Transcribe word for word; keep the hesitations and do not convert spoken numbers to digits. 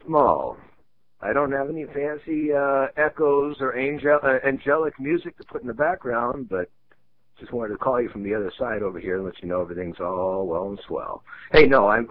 small. I don't have any fancy uh, echoes or angel uh, angelic music to put in the background, but just wanted to call you from the other side over here and let you know everything's all well and swell. Hey, no, I'm